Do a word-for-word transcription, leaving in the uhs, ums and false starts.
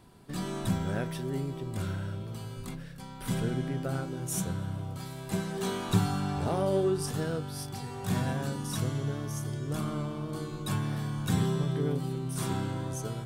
Actually, Jemima, prefer to be by myself. It always helps to have someone else along. If my girlfriend sees us